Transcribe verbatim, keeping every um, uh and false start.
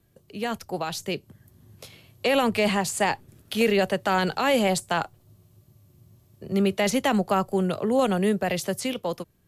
jatkuvasti. Elonkehässä kirjoitetaan aiheesta, nimittäin sitä mukaan, kun luonnonympäristöt silpoutuvat.